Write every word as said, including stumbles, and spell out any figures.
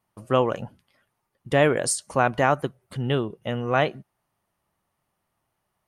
rowing, Darius climbed out the canoe and light